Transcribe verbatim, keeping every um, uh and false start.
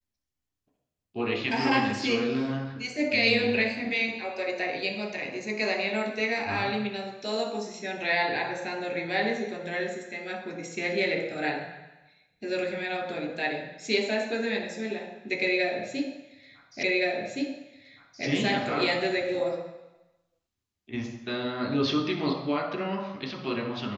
Por ejemplo, Ajá, sí. Venezuela, Dice que hay un eh, régimen autoritario. Y encontré, dice que Daniel Ortega ha ajá, eliminado toda oposición real, arrestando rivales y controla el sistema judicial y electoral. Es un régimen autoritario. Sí, está después de Venezuela, de que diga sí, que diga sí, sí, exacto. Y ajá. antes de Cuba. Está, los últimos cuatro, eso podremos